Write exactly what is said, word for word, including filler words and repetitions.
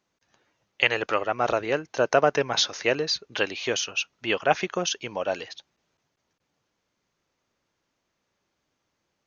En el programa radial trataba temas sociales, religiosos, biográficos y morales.